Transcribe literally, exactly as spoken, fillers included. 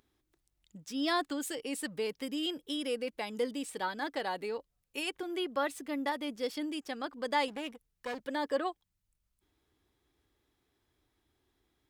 जि'यां तुस इस बेहतरीन हीरे दे पैंडल दी सराह्ना करा दे ओ, एह् तुं'दी बरसगंढा दे जशन दी चमक बधाई देग, कल्पना करो।